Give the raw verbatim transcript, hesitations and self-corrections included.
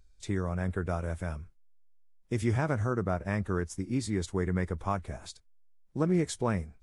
Here on Anchor dot f m. If you haven't heard about Anchor, it's the easiest way to make a podcast. Let me explain.